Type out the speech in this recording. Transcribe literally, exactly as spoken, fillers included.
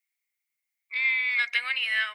Mm, no tengo ni idea.